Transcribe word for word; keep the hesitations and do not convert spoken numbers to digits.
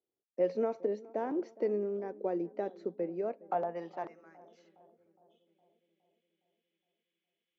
Els nostres tancs tenen una qualitat superior a la dels alemanys.